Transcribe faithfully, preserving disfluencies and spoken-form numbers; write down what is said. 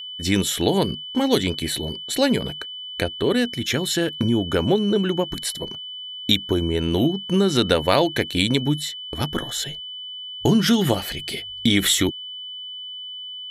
Один слон, молоденький слон, слоненок, который отличался неугомонным любопытством и поминутно задавал какие-нибудь вопросы. Он жил в Африке и всю